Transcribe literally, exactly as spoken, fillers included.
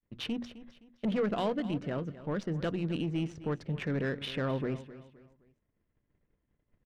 the Chiefs. And here with all the details, of course, is W B E Z sports contributor Cheryl Race.